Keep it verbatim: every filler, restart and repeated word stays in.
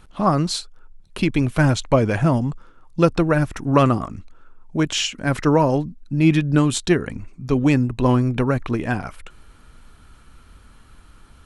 Hans, keeping fast by the helm, let the raft run on, which, after all, needed no steering, the wind blowing directly aft.